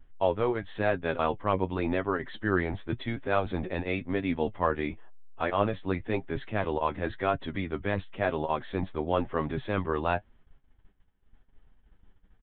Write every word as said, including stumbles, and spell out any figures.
Although it's sad that I'll probably never experience the two thousand eight Medieval Party, I honestly think this catalog has got to be the best catalog since the one from December last.